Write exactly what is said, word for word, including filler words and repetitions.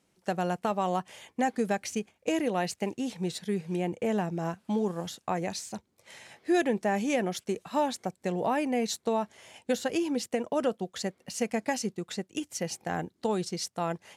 merkittävällä tavalla näkyväksi erilaisten ihmisryhmien elämää murrosajassa. Hyödyntää hienosti haastatteluaineistoa, jossa ihmisten odotukset sekä käsitykset itsestään, toisistaan